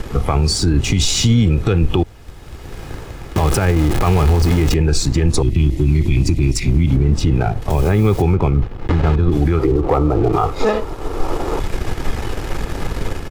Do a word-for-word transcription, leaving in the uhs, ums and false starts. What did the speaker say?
的方式去吸引更多哦，在傍晚或是夜间的时间走到国美馆这个场域里面进来哦。那因为国美馆平常就是五六点就关门了嘛。